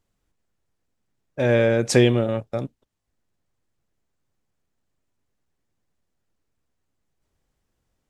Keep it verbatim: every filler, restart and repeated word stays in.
Eh, sí, me gustan.